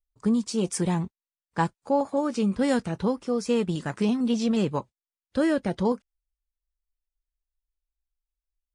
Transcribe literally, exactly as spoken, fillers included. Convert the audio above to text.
ろくにち閲覧。学校法人トヨタ東京整備学園理事名簿。トヨタ東